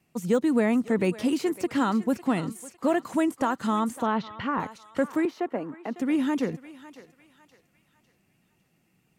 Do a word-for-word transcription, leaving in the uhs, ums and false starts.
you'll be wearing for vacations to come with Quince. Go to quince.com slash pack for free shipping and three hundred